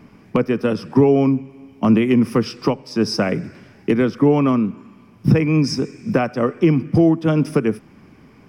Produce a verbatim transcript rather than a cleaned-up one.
but it has grown on the infrastructure side. It has grown on things that are important for the